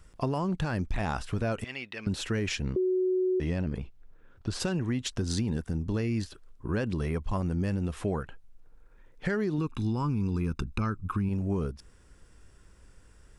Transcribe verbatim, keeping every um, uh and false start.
A long time passed without any demonstration of the enemy. The sun reached the zenith and blazed redly upon the men in the fort. Harry looked longingly at the dark green woods.